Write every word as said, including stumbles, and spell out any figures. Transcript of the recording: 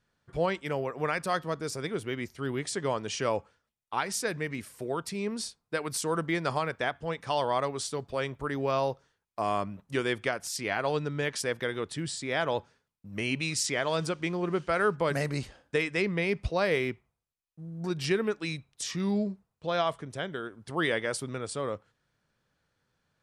point, you know, when I talked about this, I think it was maybe three weeks ago on the show, I said maybe four teams that would sort of be in the hunt. At that point, Colorado was still playing pretty well. Um, you know, they've got Seattle in the mix. They've got to go to Seattle. Maybe Seattle ends up being a little bit better, but maybe they, they may play legitimately two playoff contender, three, I guess, with Minnesota.